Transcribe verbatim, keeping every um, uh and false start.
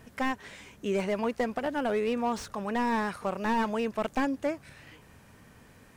Y desde muy temprano lo vivimos como una jornada muy importante.